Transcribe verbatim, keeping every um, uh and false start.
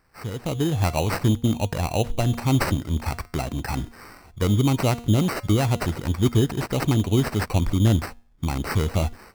Schäfer will herausfinden, ob er auch beim Tanzen intakt bleiben kann. Wenn jemand sagt, Mensch, der hat sich entwickelt, ist das mein größtes Kompliment, meint Schäfer.